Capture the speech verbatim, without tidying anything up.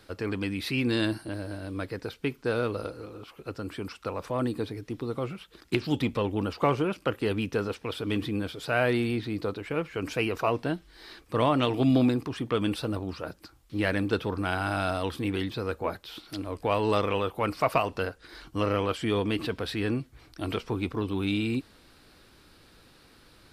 la telemedicina, eh, en aquest aspecte, la, les atencions telefòniques, aquest tipus de coses. És útil per algunes coses, perquè evita desplaçaments innecessaris i tot això, això ens feia falta, però en algun moment possiblement s'han abusat. I ara hem de tornar als nivells adequats, en el qual la, quan fa falta la relació metge-pacient ens es pugui produir